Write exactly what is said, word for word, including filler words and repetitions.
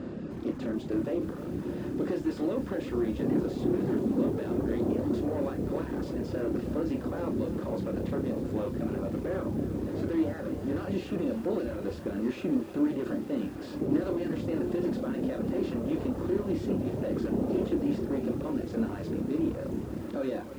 it turns to vapor. Because this low-pressure region has a smoother flow boundary, it looks more like glass instead of the fuzzy cloud look caused by the turbulent flow coming out of the barrel. So there you have it. You're not just shooting a bullet out of this gun, you're shooting three different things. Now that we understand the physics behind cavitation, you can clearly see the effects of each of these three components in the high-speed video. Oh yeah,